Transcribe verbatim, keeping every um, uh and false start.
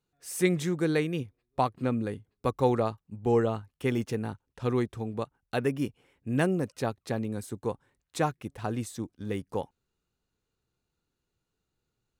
ꯁꯤꯡꯖꯨꯒ ꯂꯩꯅꯤ ꯄꯥꯛꯅꯝ ꯂꯩ ꯄꯀꯧꯔꯥ ꯕꯣꯔꯥ ꯀꯦꯂꯤꯆꯅꯥ ꯊꯔꯣꯏ ꯊꯣꯡꯕ ꯑꯗꯒꯤ ꯅꯪꯅ ꯆꯥꯛ ꯆꯥꯅꯤꯡꯉꯁꯨꯀꯣ ꯆꯥꯛꯀꯤ ꯊꯥꯂꯤꯁꯨ ꯂꯩꯀꯣ꯫